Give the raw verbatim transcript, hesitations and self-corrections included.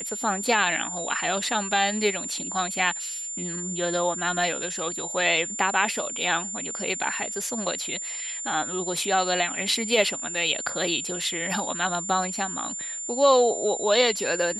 子放假，然后我还要上班这种情况下，嗯，觉得我妈妈有的时候就会搭把手，这样我就可以把孩子送过去。啊、如果需要个两人世界什么的也可以，就是让我妈妈帮一下忙。不过我我也觉得